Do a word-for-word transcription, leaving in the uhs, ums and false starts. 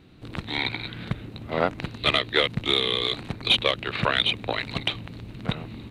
Mm. All right. Then I've got uh, this Doctor France appointment.